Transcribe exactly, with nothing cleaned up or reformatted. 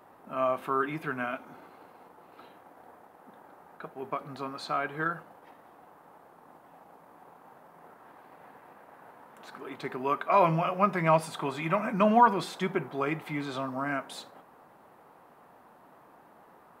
uh, for Ethernet. A couple of buttons on the side here. Let's let you take a look. Oh, and one, one thing else that's cool is that you don't have no more of those stupid blade fuses on ramps.